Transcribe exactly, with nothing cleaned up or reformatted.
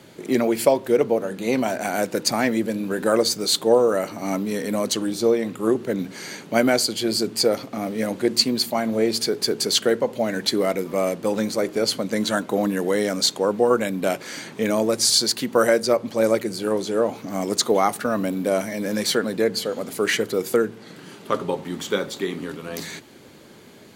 You know, we felt good about our game at, at the time, even regardless of the score. Uh, um, you, you know, it's a resilient group, and my message is that, uh, um, you know, good teams find ways to, to, to scrape a point or two out of uh, buildings like this when things aren't going your way on the scoreboard. And, uh, you know, let's just keep our heads up and play like it's zero zero. Uh, let's go after them, and, uh, and, and they certainly did, starting with the first shift of the third. Talk about Bjugstad's game here tonight.